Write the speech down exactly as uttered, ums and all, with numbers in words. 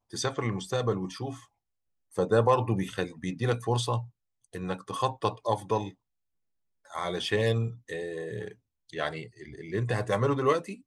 تسافر للمستقبل وتشوف. فده برضو بيخل... بيديلك فرصة انك تخطط افضل، علشان آه، يعني اللي انت هتعمله دلوقتي